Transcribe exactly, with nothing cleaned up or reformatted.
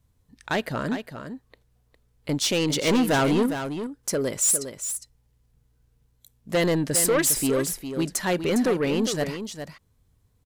icon, icon and change, and change any, value any value to list. To list. Then in the, then source, in the field, source field, we type we in type the range, in the that, range that